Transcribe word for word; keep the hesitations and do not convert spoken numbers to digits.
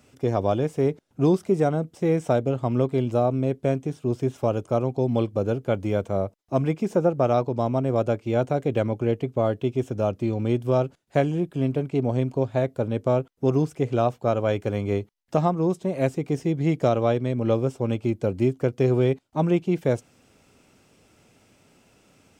के हवाले से रूस की जानिब से साइबर हमलों के इल्जाम में पैंतीस रूसी सफारतकारों को मुल्क बदर कर दिया था। अमरीकी सदर बराक ओबामा ने वादा किया था कि डेमोक्रेटिक पार्टी की सदारती उम्मीदवार हिलरी क्लिंटन की मुहिम को हैक करने पर वो रूस के खिलाफ कार्रवाई करेंगे। तहम रूस ने ऐसी किसी भी कार्रवाई में मुलव्वस होने की तरदीद करते हुए अमरीकी फैसले